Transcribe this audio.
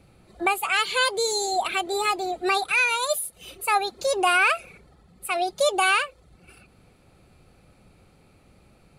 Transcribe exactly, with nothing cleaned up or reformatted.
بس هادي هادي هادي my eyes sawi كده sawi كده